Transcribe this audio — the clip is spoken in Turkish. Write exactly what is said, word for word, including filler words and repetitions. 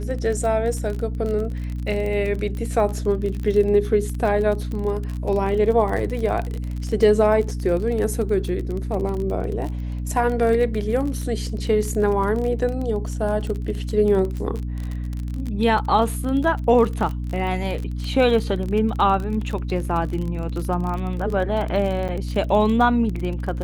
Ceza ve Sagopa'nın e, bir diss atma, birbirini freestyle atma olayları vardı. Ya işte Ceza'yı tutuyordun ya Sagocuydun falan böyle. Sen böyle biliyor musun, işin içerisinde var mıydın yoksa çok bir fikrin yok mu? Ya aslında orta. Yani şöyle söyleyeyim, benim abim çok Ceza dinliyordu zamanında, böyle e, şey ondan bildiğim kadar